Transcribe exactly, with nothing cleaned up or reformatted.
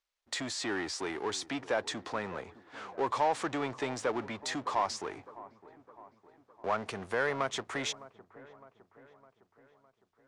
too seriously or speak that too plainly, or call for doing things that would be too costly. One can very much appreciate